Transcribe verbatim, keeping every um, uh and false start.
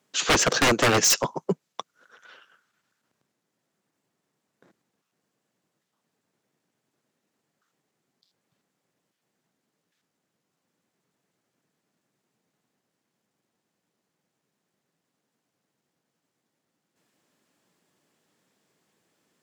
Je trouvais ça très intéressant.